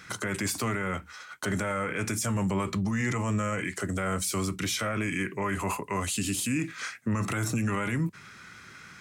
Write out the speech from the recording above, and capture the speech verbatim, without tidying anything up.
какая-то история, когда эта тема была табуирована, и когда все запрещали, и ой-хо-хо-хи-хи-хи, мы про это не говорим.